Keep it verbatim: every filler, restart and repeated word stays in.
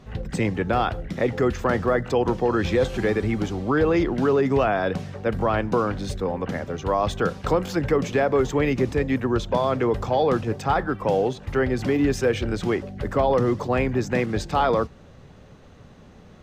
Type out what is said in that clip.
The team did not. Head coach Frank Reich told reporters yesterday that he was really, really glad that Brian Burns is still on the Panthers roster. Clemson coach Dabo Swinney continued to respond to a caller to Tiger calls during his media session this week. The caller, who claimed his name is Tyler,